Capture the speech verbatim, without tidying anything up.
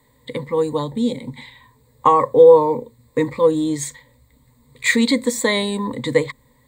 employee well-being? Are all employees treated the same? Do they